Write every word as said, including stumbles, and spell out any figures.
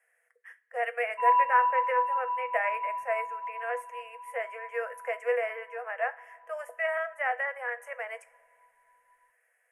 घर में घर पे काम करते वक्त हम अपने डाइट, एक्सरसाइज रूटीन और स्लीप शेड्यूल जो स्केड्यूल है जो हमारा, तो उस पर हम ज़्यादा ध्यान से मैनेज